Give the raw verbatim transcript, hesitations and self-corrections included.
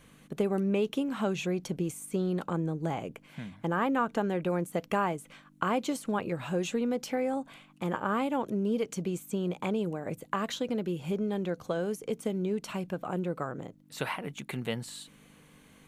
but they were making hosiery to be seen on the leg. Hmm. And I knocked on their door and said, guys, I just want your hosiery material, and I don't need it to be seen anywhere. It's actually going to be hidden under clothes. It's a new type of undergarment. So how did you convince